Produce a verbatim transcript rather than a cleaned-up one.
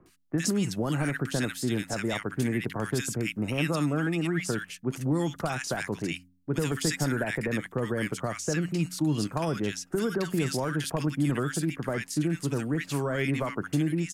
This means one hundred percent of students have the opportunity to participate in hands-on learning and research with world-class faculty. With over six hundred academic programs across seventeen schools and colleges, Philadelphia's largest public university provides students with a rich variety of opportunities